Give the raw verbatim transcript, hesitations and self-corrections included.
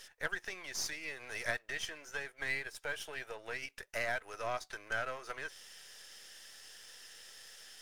everything you see in the additions they've made, especially the late ad with Austin Meadows. I mean,